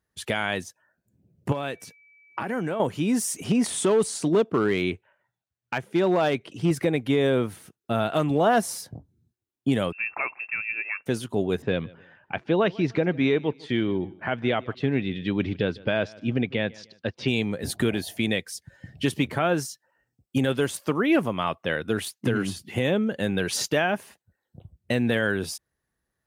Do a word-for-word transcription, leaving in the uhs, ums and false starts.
guys, but I don't know. He's he's so slippery. I feel like he's going to give, uh, unless, you know, physical with him, I feel like he's going to be able to have the opportunity to do what he does best, even against a team as good as Phoenix, just because, you know, there's three of them out there. There's there's mm-hmm. him, and there's Steph, and there's